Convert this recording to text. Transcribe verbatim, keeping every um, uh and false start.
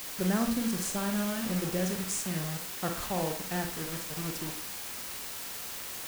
The mountains of Sinai and the desert of Sinai are called after this mountain.